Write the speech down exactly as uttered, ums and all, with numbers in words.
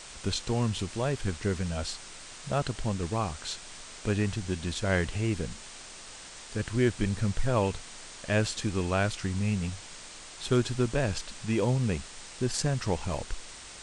The storms of life have driven us, not upon the rocks, but into the desired haven, that we have been compelled, as to the last remaining, so to the best, the only, the central help,